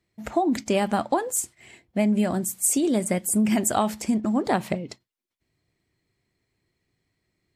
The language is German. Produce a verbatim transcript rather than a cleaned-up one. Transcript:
Punkt, der bei uns, wenn wir uns Ziele setzen, ganz oft hinten runterfällt.